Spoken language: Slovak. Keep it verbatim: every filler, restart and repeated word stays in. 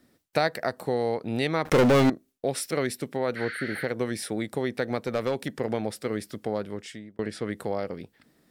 tak ako nemá problém ostro vystupovať voči Richardovi Sulíkovi, tak má teda veľký problém ostro vystupovať voči Borisovi Kollárovi.